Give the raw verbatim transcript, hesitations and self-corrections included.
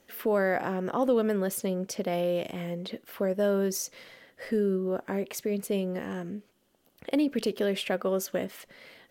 for um, all the women listening today, and for those who are experiencing um, any particular struggles with